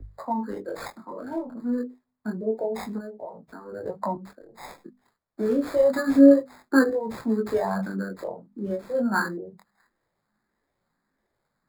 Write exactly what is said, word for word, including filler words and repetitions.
空黑的时候，然后不是很多公司都会广招那个工程师，有一些就是半路出家的那种，也是蛮